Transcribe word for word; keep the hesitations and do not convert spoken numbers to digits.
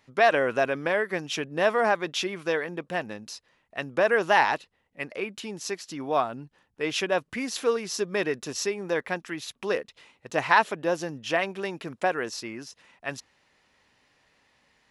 Better that Americans should never have achieved their independence, and better that, in eighteen sixty-one, they should have peacefully submitted to seeing their country split into half a dozen jangling confederacies and